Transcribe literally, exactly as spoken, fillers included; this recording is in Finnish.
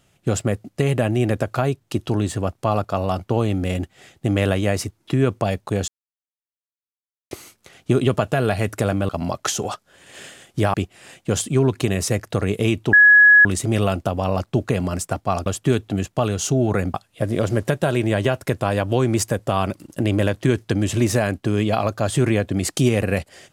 Jos me tehdään niin, että kaikki tulisivat palkallaan toimeen, niin meillä jäisi työpaikkoja jopa tällä hetkellä velkanmaksua. Ja jos julkinen sektori ei tulisi millään tavalla tukemaan sitä palkkaa, olisi työttömyys paljon suurempi. Ja jos me tätä linjaa jatketaan ja voimistetaan, niin meillä työttömyys lisääntyy ja alkaa syrjäytymiskierre.